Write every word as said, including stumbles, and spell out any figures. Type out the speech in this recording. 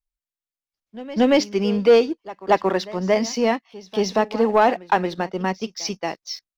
Només tenim d'ell la correspondència que es va creuar amb els matemàtics citats.